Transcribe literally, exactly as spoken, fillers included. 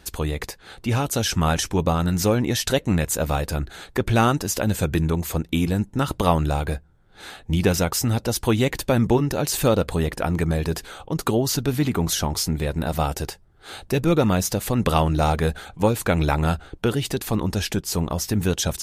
Projekt. Die Harzer Schmalspurbahnen sollen ihr Streckennetz erweitern. Geplant ist eine Verbindung von Elend nach Braunlage. Niedersachsen hat das Projekt beim Bund als Förderprojekt angemeldet und große Bewilligungschancen werden erwartet. Der Bürgermeister von Braunlage, Wolfgang Langer, berichtet von Unterstützung aus dem Wirtschafts